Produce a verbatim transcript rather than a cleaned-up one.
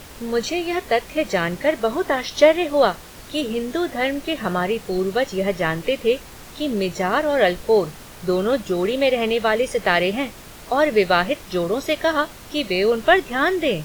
मुझे यह तथ्य जानकर बहुत आश्चर्य हुआ कि हिंदू धर्म के हमारे पूर्वज यह जानते थे कि मिजार और अल्कोर दोनों जोड़ी में रहने वाले सितारे हैं और विवाहित जोड़ों से कहा कि वे उन पर ध्यान दें।